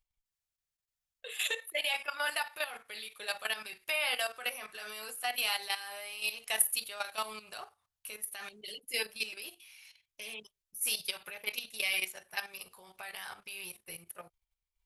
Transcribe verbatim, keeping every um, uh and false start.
Sería como la peor película para mí, pero por ejemplo me gustaría la de Castillo Vagabundo, que es también del estudio Gilby. Eh, sí, yo preferiría esa también como para vivir dentro.